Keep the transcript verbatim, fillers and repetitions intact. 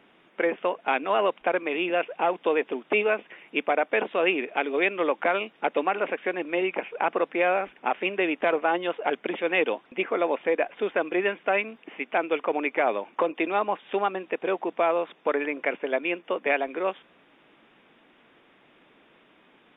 preso a no adoptar medidas autodestructivas y para persuadir al gobierno local a tomar las acciones médicas apropiadas a fin de evitar daños al prisionero, dijo la vocera Susan Bridenstine, citando el comunicado. Continuamos sumamente preocupados por el encarcelamiento de Alan Gross.